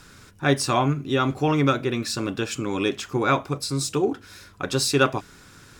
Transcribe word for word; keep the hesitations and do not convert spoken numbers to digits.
Hey Tom, yeah, I'm calling about getting some additional electrical outputs installed. I just set up a